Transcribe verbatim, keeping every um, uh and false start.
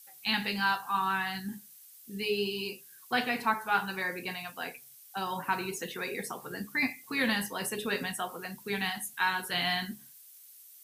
amping up on the, like I talked about in the very beginning of like, oh, how do you situate yourself within queer- queerness? Well, I situate myself within queerness as in